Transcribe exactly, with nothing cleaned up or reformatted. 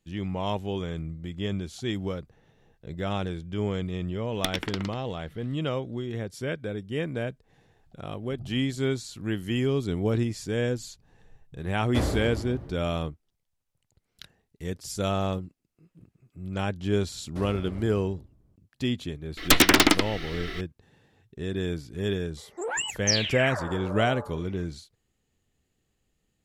you marvel and begin to see what God is doing in your life and in my life. And, you know, we had said that again, that uh, what Jesus reveals and what he says and how he says it, uh, it's uh, not just run-of-the-mill teaching. It's just not normal. It, it it is it is fantastic. It is radical. It is